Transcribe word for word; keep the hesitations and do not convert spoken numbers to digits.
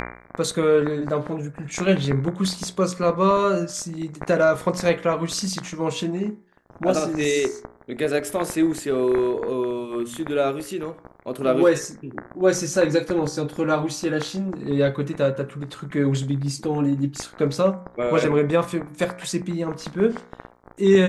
Parce que d'un point de vue culturel, j'aime beaucoup ce qui se passe là-bas. Si t'as la frontière avec la Russie, si tu veux enchaîner. Moi, Attends, c'est. c'est le Kazakhstan, c'est où? C'est au, au sud de la Russie, non? Entre la Russie Ouais, c'est et la Chine. ouais, c'est ça, exactement. C'est entre la Russie et la Chine. Et à côté, t'as, t'as tous les trucs euh, Ouzbékistan, les, les petits trucs comme ça. Ouais, Moi, ouais. j'aimerais bien fa- faire tous ces pays un petit peu. Et